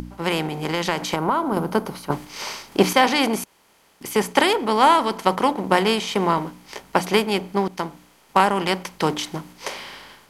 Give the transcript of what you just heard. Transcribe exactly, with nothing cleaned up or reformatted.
времени, лежачая мама и вот это все. И вся жизнь сестры была вот вокруг болеющей мамы. Последние, ну, там, пару лет точно.